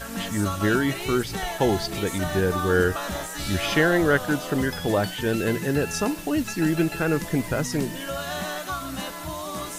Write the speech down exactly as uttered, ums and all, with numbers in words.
your very first post that you did where you're sharing records from your collection, and, and at some points you're even kind of confessing